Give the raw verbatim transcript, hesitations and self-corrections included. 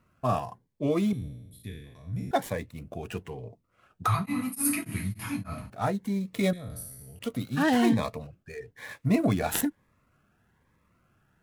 まあ、多いっていうのは、目が最近こうちょっと、画面見続けると痛いな。アイティー 系なんですけど、ちょっと痛いなと思って、目を痩せ